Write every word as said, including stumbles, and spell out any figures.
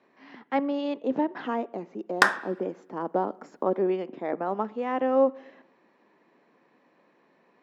I mean, if I'm high S E S, I'll be at Starbucks ordering a caramel macchiato.